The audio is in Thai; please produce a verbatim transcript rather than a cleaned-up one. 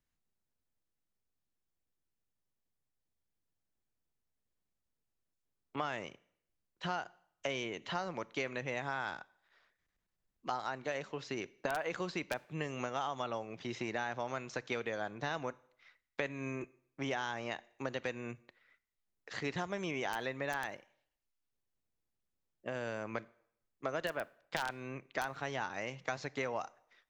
ไม่ถ้าไอถ้าสมมติเกมใน พี เอส ห้าบางอันก็ Exclusive แต่ว่า Exclusive แป๊บหนึ่งมันก็เอามาลง พี ซี ได้เพราะมันสเกลเดียวกันถ้าสมมติเป็น วี อาร์ เงี้ยมันจะเป็นคือถ้าไม่มี วี อาร์ เล่นไม่ได้เออมันมันก็จะแบบการการขยายการสเกลอะ